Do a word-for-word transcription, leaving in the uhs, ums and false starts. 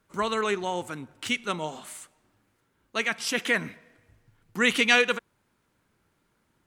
brotherly love and keep them off. Like a chicken breaking out of